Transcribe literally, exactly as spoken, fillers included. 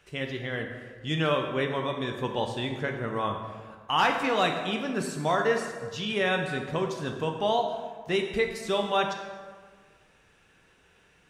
Tansy Heron, you know way more about me than football, so you can correct me if I'm wrong. I feel like even the smartest G Ms and coaches in football, they pick so much